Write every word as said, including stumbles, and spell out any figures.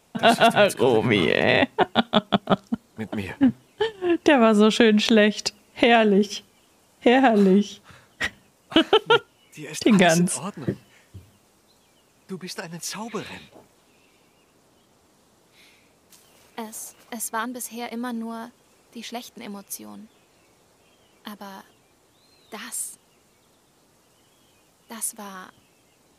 Romy, ey. Mit mir. Der war so schön schlecht. Herrlich. Herrlich. Mit dir ist alles ganz in Ordnung. Du bist eine Zauberin. Es, es waren bisher immer nur die schlechten Emotionen. Aber das, das war